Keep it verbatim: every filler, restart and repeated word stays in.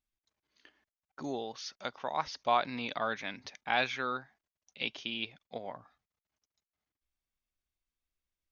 Gules, across botany argent, azure, achie or.